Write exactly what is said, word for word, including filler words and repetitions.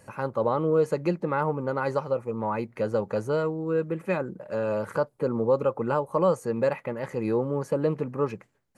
امتحان طبعا، وسجلت معاهم ان انا عايز احضر في المواعيد كذا وكذا، وبالفعل آه، خدت المبادرة كلها وخلاص. امبارح كان اخر يوم وسلمت البروجكت.